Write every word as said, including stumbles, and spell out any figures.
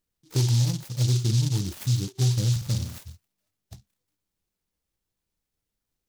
augmente avec le nombre de fuseaux horaires traversés.